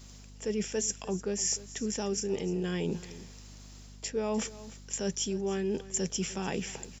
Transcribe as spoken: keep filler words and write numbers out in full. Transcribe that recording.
thirty-first August two thousand nine, twelve thirty-one thirty-five.